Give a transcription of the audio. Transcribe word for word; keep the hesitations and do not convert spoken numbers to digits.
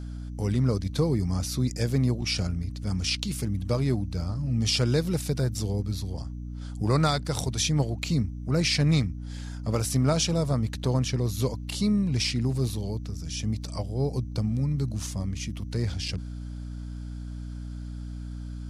עולים לאודיטוריום העשוי אבן ירושלמית, והמשקיף אל מדבר יהודה, הוא משלב לפתע את זרועו בזרוע. הוא לא נהג כך חודשים ארוכים, אולי שנים, אבל הסמלה שלה והמקטורן שלו זועקים לשילוב הזרועות הזה, שמתארו עוד תמון בגופה משיטוטי השבת.